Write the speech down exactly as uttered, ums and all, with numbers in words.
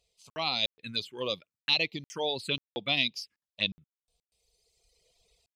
thrive in this world of out-of-control central banks and